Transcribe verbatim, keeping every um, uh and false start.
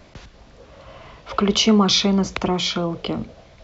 включи машины страшилки